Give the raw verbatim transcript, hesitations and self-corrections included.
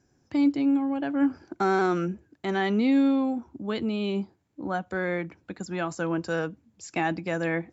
painting or whatever. Um, and I knew Whitney Leopard because we also went to SCAD together.